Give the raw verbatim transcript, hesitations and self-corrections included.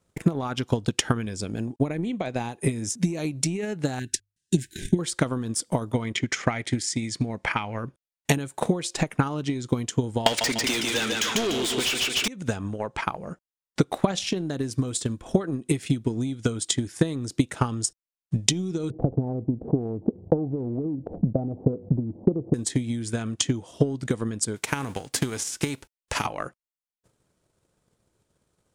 technological determinism. And what I mean by that is the idea that, of course, governments are going to try to seize more power. And of course, technology is going to evolve to give them tools which give them more power. The question that is most important, if you believe those two things, becomes, do those technology tools overweight benefit the citizens who use them to hold governments accountable, to escape power?